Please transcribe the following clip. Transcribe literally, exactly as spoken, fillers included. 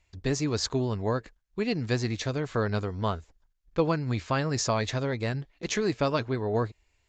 Busy with school and work, we didn't visit each other for another month. But when we finally saw each other again, it truly felt like we were working